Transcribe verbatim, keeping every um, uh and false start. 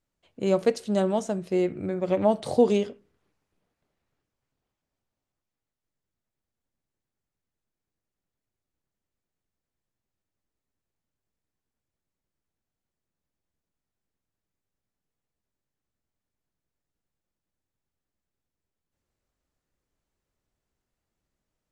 Et en fait, finalement, ça me fait me- vraiment trop rire.